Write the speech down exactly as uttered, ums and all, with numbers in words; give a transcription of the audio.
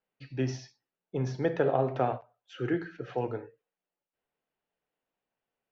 bis ins Mittelalter zurückverfolgen.